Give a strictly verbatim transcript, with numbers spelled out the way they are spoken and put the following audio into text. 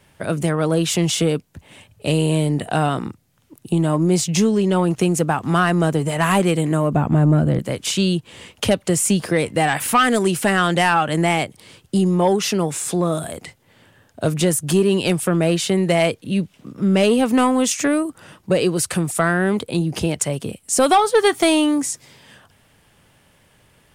of their relationship, and, um, you know, Miss Julie knowing things about my mother that I didn't know about my mother, that she kept a secret that I finally found out, and that emotional flood of just getting information that you may have known was true, but it was confirmed and you can't take it. So those are the things